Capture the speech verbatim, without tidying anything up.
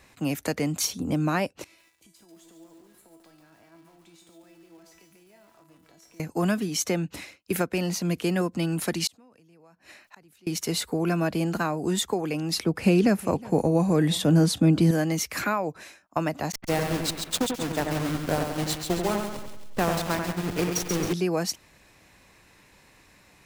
efter den tiende maj. De to store udfordringer er, hvor de store elever skal være og hvem der skal undervise dem. I forbindelse med genåbningen for de små elever har de fleste skoler måtte inddrage udskolingens lokaler for at kunne overholde sundhedsmyndighedernes krav om, at der skal være mindst to meter mellem børnenes spor. Der er også mange af de ældste elever